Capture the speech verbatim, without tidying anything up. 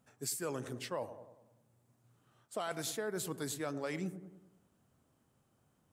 is still in control. So I had to share this with this young lady.